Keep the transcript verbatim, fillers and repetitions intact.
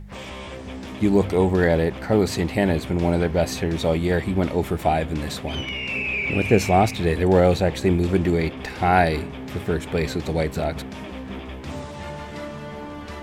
You look over at it, Carlos Santana has been one of their best hitters all year. He went oh for five in this one. And with this loss today, the Royals actually move into a tie for first place with the White Sox.